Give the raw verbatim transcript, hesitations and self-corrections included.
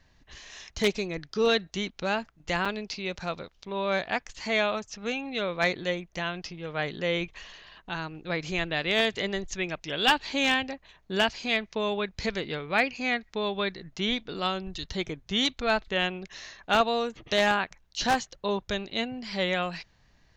Taking a good deep breath down into your pelvic floor. Exhale, swing your right leg down to your right leg, um, right hand that is, and then swing up your left hand, left hand forward, pivot your right hand forward, deep lunge. Take a deep breath in, elbows back, chest open, inhale.